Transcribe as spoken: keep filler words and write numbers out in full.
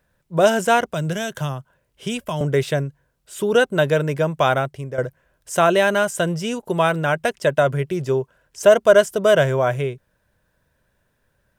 ॿ हज़ार पंद्रहं खां हीअ फाउंडेशन सूरत नगर निगम पारां थींदड़ सालियाना संजीव कुमार नाटक चटाभेटी जो सरपरस्तु बि रहियो आहे।